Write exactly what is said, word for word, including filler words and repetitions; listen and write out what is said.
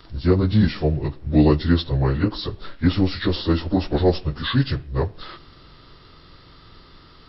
Я надеюсь, вам была интересна моя лекция. Если у вас сейчас остались вопросы, пожалуйста, напишите. Да?